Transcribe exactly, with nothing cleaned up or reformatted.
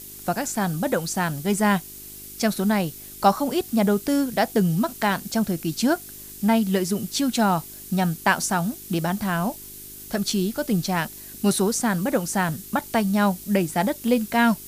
và các sàn bất động sản gây ra. Trong số này, có không ít nhà đầu tư đã từng mắc cạn trong thời kỳ trước, nay lợi dụng chiêu trò nhằm tạo sóng để bán tháo. Thậm chí có tình trạng một số sàn bất động sản bắt tay nhau đẩy giá đất lên cao